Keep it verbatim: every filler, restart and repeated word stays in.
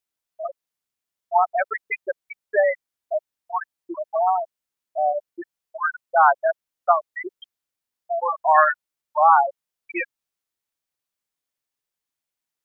want everything that we say and we want to align uh, with the Word of God. That's the foundation for our lives. If